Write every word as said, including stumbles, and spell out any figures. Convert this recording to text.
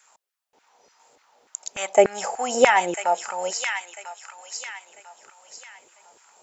это нихуя не вопрос